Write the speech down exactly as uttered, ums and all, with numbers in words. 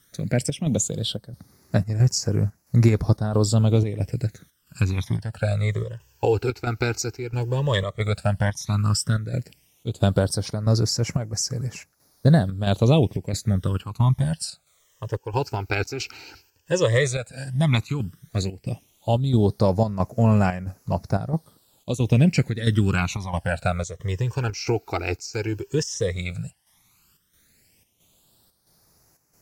perces megbeszéléseket. Ennyire egyszerű. A gép határozza meg az életedet. Ezért ültek rá ennyi időre. Ha ott ötven percet írnak be, a mai napig ötven perc lenne a standard. ötven perces lenne az összes megbeszélés. De nem, mert az Outlook azt mondta, hogy hatvan perc, hát akkor hatvan perces. Ez a helyzet nem lett jobb azóta. Amióta vannak online naptárak, azóta nem csak, hogy egy órás az alapértelmezett meeting, hanem sokkal egyszerűbb összehívni.